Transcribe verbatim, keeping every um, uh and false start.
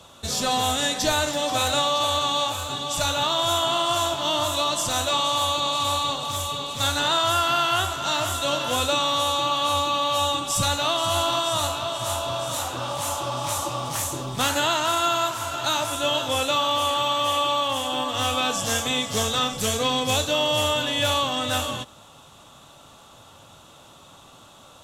شاه کرم و بلا سلام آقا سلام، منم عبد و غلام سلام، منم عبد و غلام، عوض نمی کنم تو رو با دنیا.